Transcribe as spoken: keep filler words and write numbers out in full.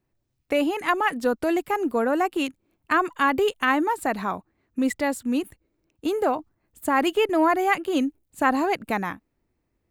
ᱛᱮᱦᱮᱧ ᱟᱢᱟᱜ ᱡᱚᱛᱚ ᱞᱮᱠᱟᱱ ᱜᱚᱲᱚ ᱞᱟᱹᱜᱤᱫ ᱟᱢ ᱟᱹᱰᱤ ᱟᱭᱢᱟ ᱥᱟᱨᱦᱟᱣ, ᱢᱤᱥᱴᱟᱨ ᱥᱢᱤᱛᱷ ᱾ ᱤᱧ ᱫᱚ ᱥᱟᱹᱨᱤᱜᱮ ᱱᱚᱶᱟ ᱨᱮᱭᱟᱜ ᱜᱤᱧ ᱥᱟᱨᱦᱟᱣᱮᱫ ᱠᱟᱱᱟ ᱾